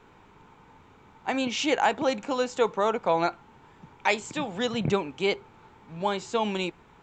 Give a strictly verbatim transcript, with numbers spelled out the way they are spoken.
I mean, shit, I played Callisto Protocol, and I still really don't get why so many